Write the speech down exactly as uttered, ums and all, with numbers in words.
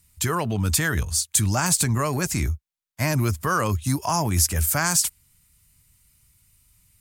durable materials to last and grow with you. And with Burrow, you always get fast,